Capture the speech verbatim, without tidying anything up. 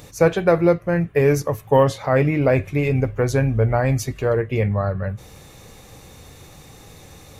Such a development is, of course, highly likely in the present benign security environment.